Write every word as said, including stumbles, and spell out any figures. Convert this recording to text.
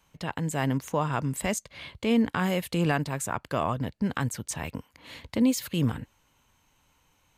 an seinem Vorhaben fest, den AfD-Landtagsabgeordneten anzuzeigen. Dennis Friemann.